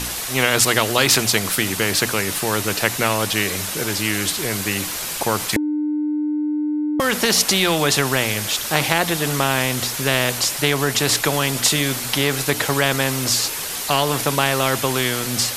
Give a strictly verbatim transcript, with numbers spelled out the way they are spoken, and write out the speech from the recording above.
you know, as like a licensing fee, basically, for the technology that is used in the Quark two. Before this deal was arranged, I had it in mind that they were just going to give the Karemans all of the Mylar balloons